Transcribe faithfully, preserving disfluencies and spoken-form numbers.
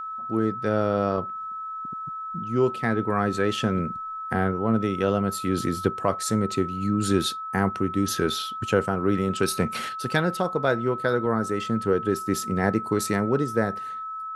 with uh, U O categorization, and one of the elements used is the proximity of users and producers, which I found really interesting. So can I talk about U O categorization to address this inadequacy, and what is that